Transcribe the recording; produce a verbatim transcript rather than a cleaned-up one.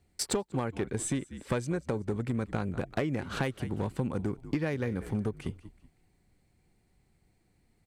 Stock market ꯑꯁꯤ ꯐꯖꯅ ꯇꯧꯗꯕꯒꯤ ꯃꯇꯥꯡꯗ ꯑꯩꯅ ꯍꯥꯏꯈꯤꯕ ꯋꯥꯐꯝ ꯑꯗꯨ ꯏꯔꯥꯏ ꯂꯥꯏꯅ ꯐꯣꯡꯗꯣꯛꯈꯤ꯫